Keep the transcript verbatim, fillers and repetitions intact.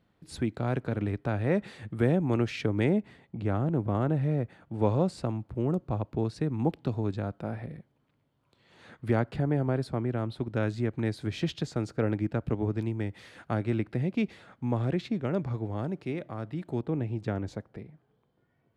स्वीकार कर लेता है वह मनुष्य में ज्ञानवान है, वह संपूर्ण पापों से मुक्त हो जाता है। व्याख्या में हमारे स्वामी रामसुखदास जी अपने इस विशिष्ट संस्करण गीता प्रबोधिनी में आगे लिखते हैं कि महर्षिगण भगवान के आदि को तो नहीं जान सकते,